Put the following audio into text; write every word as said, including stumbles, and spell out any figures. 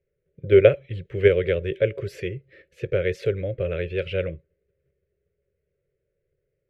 De là, il pouvait regarder Alcocer, séparé seulement par la rivière Jalón.